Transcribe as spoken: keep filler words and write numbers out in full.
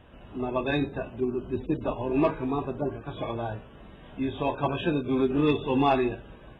nabadeynta dawlad dhisidda horumarka maanta dalka ka socdaay iyo soo kabashada dawladnimada Soomaaliya